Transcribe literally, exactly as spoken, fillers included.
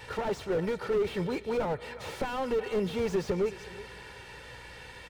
Christ. We're a new creation. We, we are founded in Jesus, and we